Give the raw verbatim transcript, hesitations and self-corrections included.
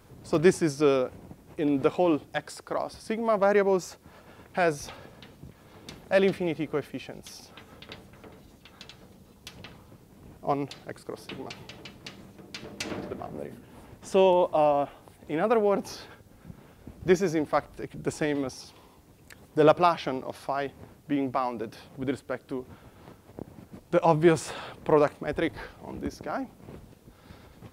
So this is uh, in the whole x cross sigma variables has L infinity coefficients on x cross sigma to the boundary. So uh, in other words, this is in fact the same as the Laplacian of phi being bounded with respect to the obvious product metric on this guy.